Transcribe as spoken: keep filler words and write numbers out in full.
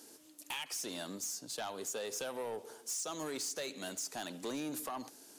axioms, shall we say, several summary statements kind of gleaned from